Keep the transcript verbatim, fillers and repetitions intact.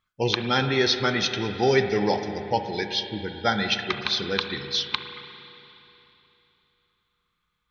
Ozymandias managed to avoid the wrath of Apocalypse, who had vanished with the Celestials.